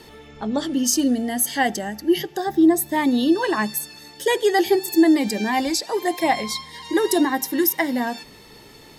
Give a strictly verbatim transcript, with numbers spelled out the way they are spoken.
الله بيشيل من الناس حاجات ويحطها في ناس ثانيين، والعكس. تلاقي ذا الحين تتمنى جمالش أو ذكائش، لو جمعت فلوس أهلها